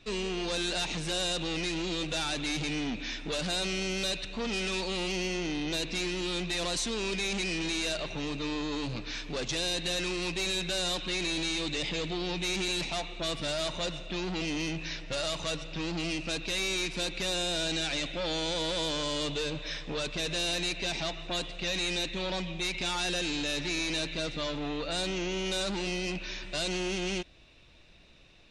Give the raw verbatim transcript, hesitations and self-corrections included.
والأحزاب من بعدهم وهمت كل أمة برسولهم ليأخذوه وجادلوا بالباطل ليدحضوا به الحق فأخذتهم, فأخذتهم فكيف كان عقاب وكذلك حقت كلمة ربك على الذين كفروا أنهم أن